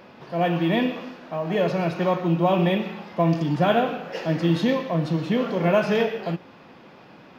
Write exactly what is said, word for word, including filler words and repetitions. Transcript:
que l'any vinent, el dia de Sant Esteve, puntualment, com fins ara, ens hi eixiu o ens hi eixiu, tornarà a ser...